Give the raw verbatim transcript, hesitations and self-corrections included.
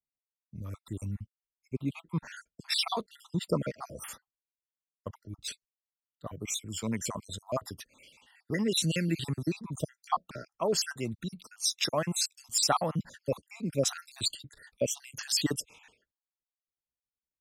nachgehen. Die Lippen, schaut nicht einmal auf. Aber gut, da habe ich sowieso nichts anderes erwartet. Wenn es nämlich im Leben von Papa außer den Beatles, Joints und Sauen noch irgendwas anderes gibt, was ihn interessiert,